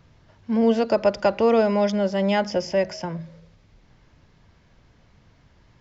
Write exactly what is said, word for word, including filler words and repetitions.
музыка под которую можно заняться сексом